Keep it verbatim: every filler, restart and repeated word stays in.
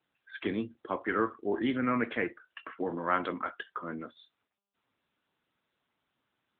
skinny, popular, or even on a cape to perform a random act of kindness.